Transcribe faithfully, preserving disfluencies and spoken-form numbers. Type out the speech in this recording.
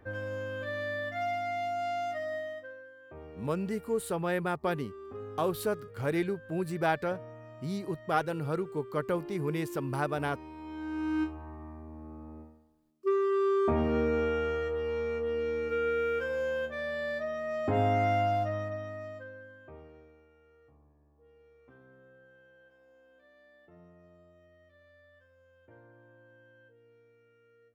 मन्दीको समयमा पनि औसत घरेलु पुँजीबाट यी उत्पादनहरूको कटौती हुने सम्भावना